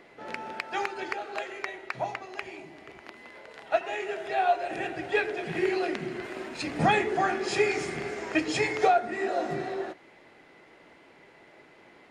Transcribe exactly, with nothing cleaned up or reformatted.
There was a young lady named Comaline, a native gal that had the gift of healing. She prayed for a chief. The chief got healed.